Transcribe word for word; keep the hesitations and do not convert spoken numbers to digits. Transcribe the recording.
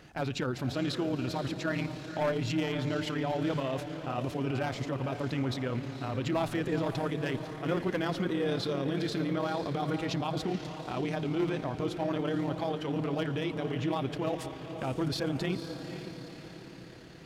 as a church, from Sunday school to discipleship training, R As, G As, nursery, all the above, uh, before the disaster struck about thirteen weeks ago. Uh, but July fifth is our target date. Another quick announcement is uh, Lindsay sent an email out about Vacation Bible School. Uh, we had to move it or postpone it, whatever you want to call it, to a little bit of a later date. That will be July the twelfth uh, through the seventeenth.